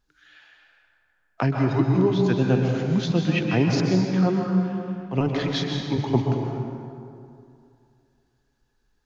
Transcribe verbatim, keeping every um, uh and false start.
Algorithmus, der deinen Fuß dadurch einscannen kann und dann kriegst du einen Komp